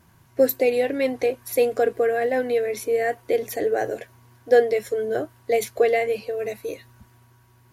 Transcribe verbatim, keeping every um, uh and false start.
Posteriormente se incorporó a la Universidad del Salvador, donde fundó la Escuela de Geografía.